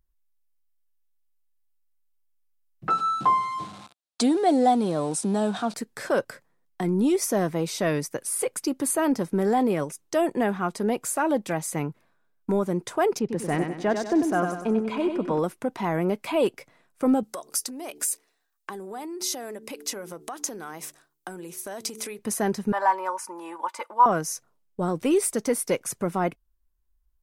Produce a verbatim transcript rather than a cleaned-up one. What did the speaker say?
Do millennials know how to cook? A new survey shows that sixty percent of millennials don't know how to make salad dressing. More than twenty percent judge themselves incapable of preparing a cake from a boxed mix. And when shown a picture of a butter knife, only thirty-three percent of millennials knew what it was. While these statistics provide